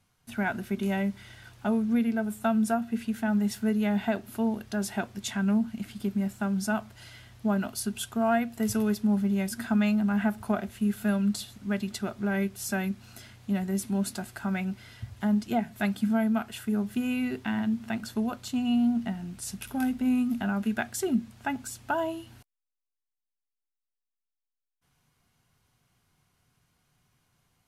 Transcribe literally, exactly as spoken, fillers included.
throughout the video. I would really love a thumbs up if you found this video helpful. It does help the channel if you give me a thumbs up. Why not subscribe? There's always more videos coming, and I have quite a few filmed ready to upload, so you know there's more stuff coming. And yeah, thank you very much for your view, and thanks for watching and subscribing, and I'll be back soon. Thanks, bye.